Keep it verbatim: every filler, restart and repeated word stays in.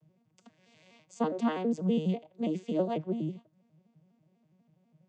Sometimes we may feel like we